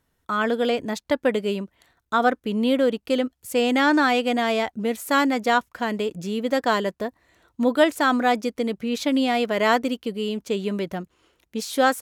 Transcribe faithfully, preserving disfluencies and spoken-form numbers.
ആളുകളെ നഷ്ടപ്പെടുകയും അവർ പിന്നീടൊരിക്കലും സേനാനായകനായ മിർസാ നജാഫ് ഖാന്റെ ജീവിതകാലത്ത് മുഗൾ സാമ്രാജ്യത്തിന് ഭീഷണിയായി വരാതിരിക്കുകയും ചെയ്യുംവിധം വിശ്വാസ്